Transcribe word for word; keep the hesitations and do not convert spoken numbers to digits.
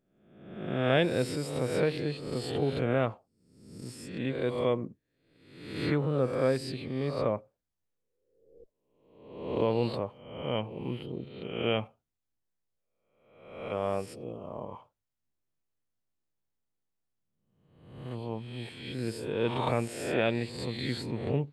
Nein, es ist tatsächlich das Tote Meer. Es liegt etwa vierhundertdreißig Meter runter. Ja, und, ja. Ja, ja. Also, wie viel ist, äh, du kannst ja nicht zum tiefsten Punkt